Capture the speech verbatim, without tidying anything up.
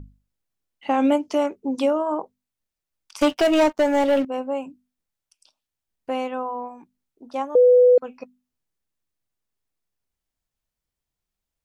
Realmente yo sí quería tener el bebé, pero ya no porque